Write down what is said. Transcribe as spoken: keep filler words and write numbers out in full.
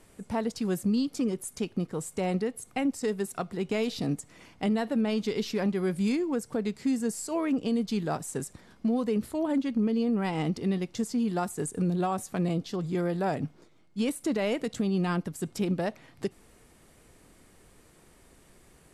The Palliative was meeting its technical standards and service obligations. Another major issue under review was Kwadukuza's soaring energy losses, more than four hundred million rand in electricity losses in the last financial year alone. Yesterday, the twenty-ninth of September, the